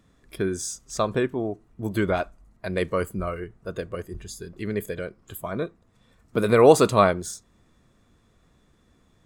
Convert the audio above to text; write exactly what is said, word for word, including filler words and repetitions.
Because some people will do that and they both know that they're both interested, even if they don't define it. But then there are also times